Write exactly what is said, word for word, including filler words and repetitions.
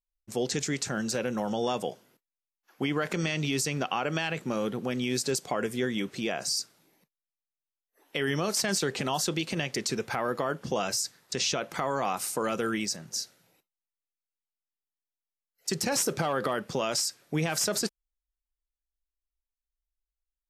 voltage returns at a normal level. We recommend using the automatic mode when used as part of your U P S. A remote sensor can also be connected to the PowerGuard Plus to shut power off for other reasons. To test the PowerGuard Plus, we have substituted